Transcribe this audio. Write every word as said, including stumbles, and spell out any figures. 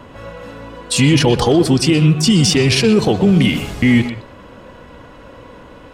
举手投足间尽显深厚功力与